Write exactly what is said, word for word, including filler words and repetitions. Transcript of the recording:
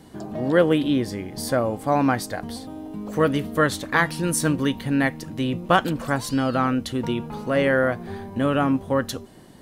really easy, so follow my steps. For the first action, simply connect the button press node on to the player node on port